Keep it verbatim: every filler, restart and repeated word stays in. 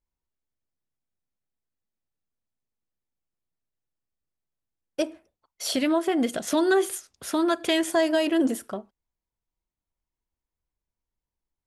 え、知りませんでした。そんな、そんな天才がいるんですか？